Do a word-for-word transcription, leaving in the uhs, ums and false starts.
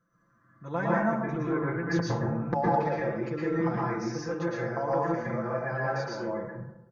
The lineup included Aaron Spong, Paul Kelly, Killian Hayes, Silverchair, Paulo Fonseca, and Alex Lloyd.